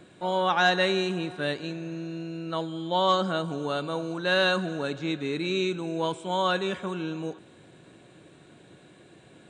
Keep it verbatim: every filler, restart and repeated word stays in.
عليه فإن الله هو مولاه وجبريل وصالح المؤمنين